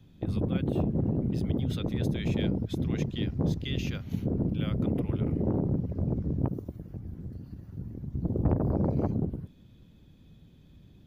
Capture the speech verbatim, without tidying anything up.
и задать, изменив соответствующие строчки скетча для контроллера.